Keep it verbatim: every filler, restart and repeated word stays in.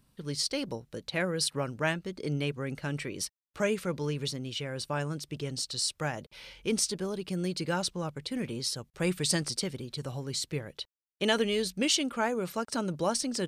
stable, but terrorists run rampant in neighboring countries. Pray for believers in Niger as violence begins to spread. Instability can lead to gospel opportunities, so pray for sensitivity to the Holy Spirit. In other news, Mission Cry reflects on the blessings of